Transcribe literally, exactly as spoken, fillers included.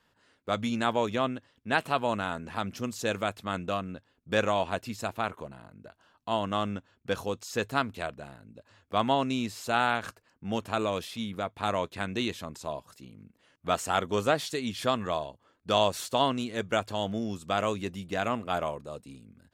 و بینوایان نتوانند همچون ثروتمندان به راحتی سفر کنند. آنان به خود ستم کردند و ما نیز سخت متلاشی و پراکندهشان ساختیم و سرگذشت ایشان را داستانی عبرت آموز برای دیگران قرار دادیم